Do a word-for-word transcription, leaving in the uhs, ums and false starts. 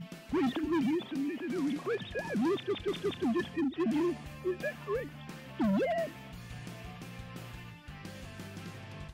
Recently you submitted a request for a Mister System to discontinue. Is that correct? Yes!